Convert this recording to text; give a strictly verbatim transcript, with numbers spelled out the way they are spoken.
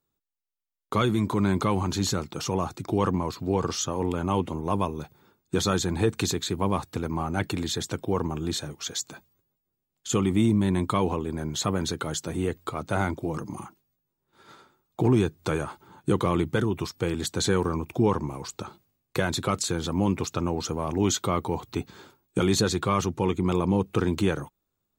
Kaivinkoneen kauhan sisältö solahti kuormausvuorossa olleen auton lavalle ja sai sen hetkiseksi vavahtelemaan äkillisestä kuorman lisäyksestä. Se oli viimeinen kauhallinen savensekaista hiekkaa tähän kuormaan. Kuljettaja, joka oli peruutuspeilistä seurannut kuormausta, käänsi katseensa montusta nousevaa luiskaa kohti ja lisäsi kaasupolkimella moottorin kierro.